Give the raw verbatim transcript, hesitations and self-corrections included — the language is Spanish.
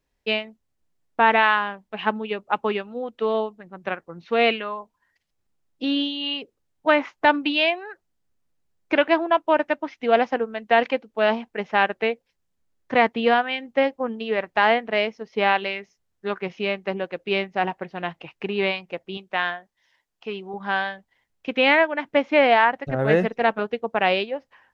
Bien, para pues, amuyo- apoyo mutuo, encontrar consuelo. Y pues también creo que es un aporte positivo a la salud mental que tú puedas expresarte creativamente con libertad en redes sociales, lo que sientes, lo que piensas, las personas que escriben, que pintan, que dibujan, que tienen alguna especie de arte que puede ¿Sabes? ser terapéutico para ellos.